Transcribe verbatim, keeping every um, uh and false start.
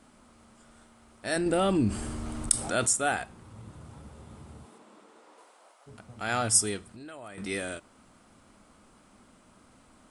And, um, that's that. I honestly have no idea